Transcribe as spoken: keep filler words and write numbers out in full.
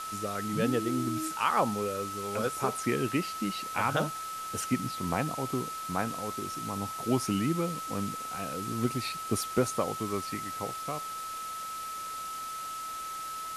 sagen. Die werden ja denken, du bist arm oder so. Also partiell du? Richtig, aber Aha. es geht nicht um mein Auto. Mein Auto ist immer noch große Liebe und also wirklich das beste Auto, das ich je gekauft habe.